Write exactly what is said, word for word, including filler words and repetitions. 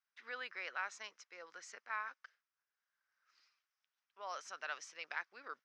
really great last night to be able to sit back. Well, it's not that I was sitting back. We were